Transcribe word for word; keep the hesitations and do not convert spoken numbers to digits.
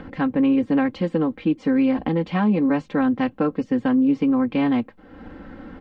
Company is an artisanal pizzeria and Italian restaurant that focuses on using organic,